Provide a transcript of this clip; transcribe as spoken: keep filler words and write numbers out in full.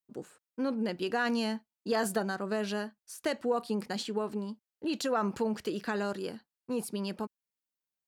Nudne bieganie, jazda na rowerze, step walking na siłowni. Liczyłam punkty i kalorie. Nic mi nie pomogło.